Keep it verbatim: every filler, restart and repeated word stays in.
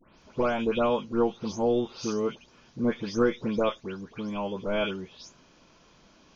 planned it out, drilled some holes through it, and makes a great conductor between all the batteries.